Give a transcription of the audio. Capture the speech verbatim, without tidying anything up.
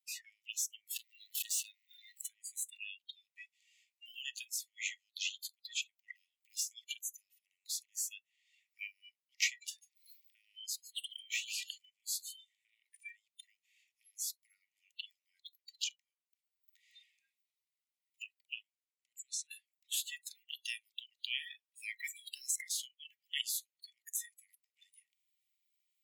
vlastním frisem, který se stará o to, aby mohli ten svůj život žít skutečně podle vlastních představ a nemuseli se učit spoustu dalších dovedností, který pro správu velkého majetku potřebují. Pojďme se pustit do tématu, to je základní otázka, jsou nebo nejsou ty akcie v bublině.